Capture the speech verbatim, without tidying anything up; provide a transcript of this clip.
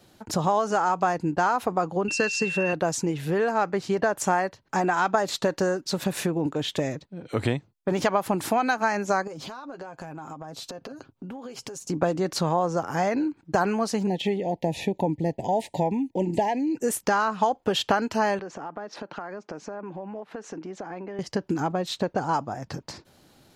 zu Hause arbeiten darf, aber grundsätzlich, wenn er das nicht will, habe ich jederzeit eine Arbeitsstätte zur Verfügung gestellt. Okay. Wenn ich aber von vornherein sage, ich habe gar keine Arbeitsstätte, du richtest die bei dir zu Hause ein, dann muss ich natürlich auch dafür komplett aufkommen. Und dann ist da Hauptbestandteil des Arbeitsvertrages, dass er im Homeoffice in dieser eingerichteten Arbeitsstätte arbeitet.